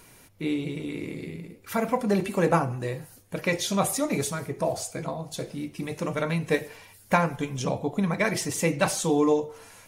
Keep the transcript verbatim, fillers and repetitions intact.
e fare proprio delle piccole bande, perché ci sono azioni che sono anche toste, no? Cioè ti, ti mettono veramente tanto in gioco, quindi magari se sei da solo